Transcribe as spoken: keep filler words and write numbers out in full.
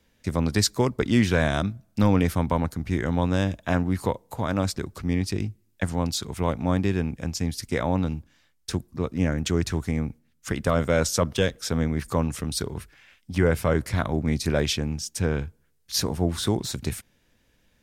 on the Discord, but usually I am. Normally if I'm by my computer, I'm on there, and we've got quite a nice little community. Everyone's sort of like-minded and, and seems to get on and talk, you know, enjoy talking pretty diverse subjects. I mean, we've gone from sort of U F O cattle mutilations to sort of all sorts of different